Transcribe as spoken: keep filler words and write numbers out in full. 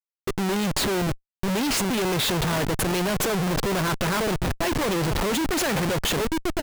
need to meet the emission targets. I mean, that's something that's going to have to happen. I thought it was a thirty percent reduction.